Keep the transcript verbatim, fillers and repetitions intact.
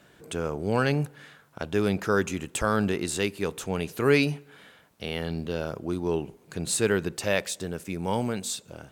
Uh, warning, I do encourage you to turn to Ezekiel twenty-three, and uh, we will consider the text in a few moments. Uh,